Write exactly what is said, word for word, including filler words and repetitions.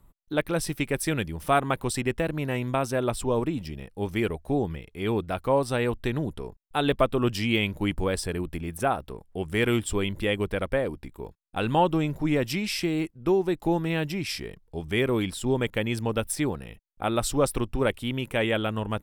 La classificazione di un farmaco si determina in base alla sua origine, ovvero come e o da cosa è ottenuto, alle patologie in cui può essere utilizzato, ovvero il suo impiego terapeutico, al modo in cui agisce e dove come agisce, ovvero il suo meccanismo d'azione, alla sua struttura chimica e alla normativa